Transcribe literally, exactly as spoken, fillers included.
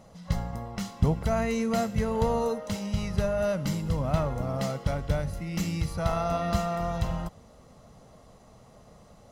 都会は秒刻みの慌ただしさ